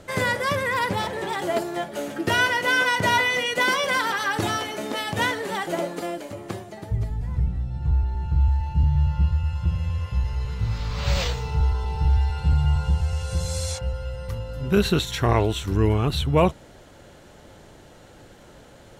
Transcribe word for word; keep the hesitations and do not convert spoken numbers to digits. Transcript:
This is Charles Ruas. Welcome.